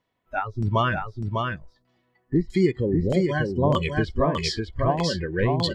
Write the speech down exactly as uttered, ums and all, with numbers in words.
Thousands miles. Thousands miles. This vehicle this won't vehicle last long at this price. Call and arrange